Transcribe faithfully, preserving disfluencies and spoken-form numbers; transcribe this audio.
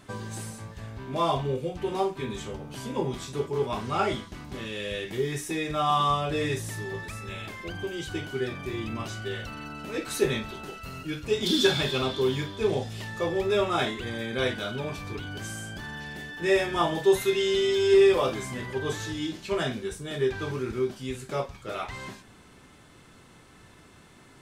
まあもう本当なんて言うんでしょう、火の打ちどころがない、えー、冷静なレースをですね本当にしてくれていまして、エクセレントと言っていいんじゃないかなと言っても過言ではない、えー、ライダーの一人です。でまあモトスリーエー はですね今年去年ですねレッドブルルーキーズカップから